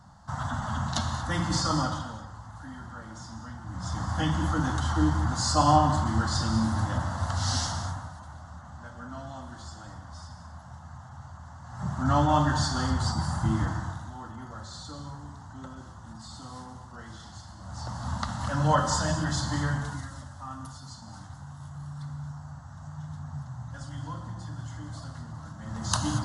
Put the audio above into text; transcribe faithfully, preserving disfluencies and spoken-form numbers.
Thank you so much, Lord, for your grace and bringing us here. Thank you for the truth of the songs we were singing together. That we're no longer slaves. We're no longer slaves to fear. Lord, you are so good and so gracious to us. And Lord, send your Spirit here upon us this morning. As we look into the truths of your word, may they speak